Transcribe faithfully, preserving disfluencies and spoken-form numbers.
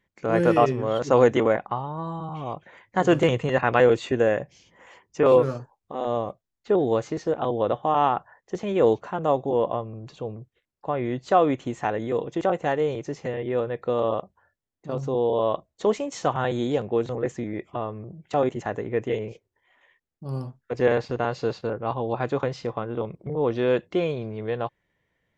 之后还得到什对，么社是的，会地位啊？那这是的，电影听起来还蛮有趣的诶。就，是的，呃，就我其实呃我的话，之前也有看到过，嗯，这种关于教育题材的，也有就教育题材电影之前也有那个叫嗯，做周星驰好像也演过这种类似于嗯教育题材的一个电影，嗯，我记得是当时是，然后我还就很喜欢这种，因为我觉得电影里面的。